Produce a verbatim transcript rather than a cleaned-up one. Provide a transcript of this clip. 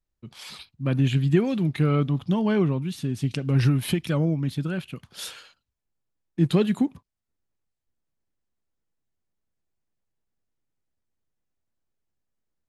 Bah, des jeux vidéo, donc, euh, donc non, ouais, aujourd'hui, c'est, c'est cla- bah, je fais clairement mon métier de rêve, tu vois. Et toi, du coup?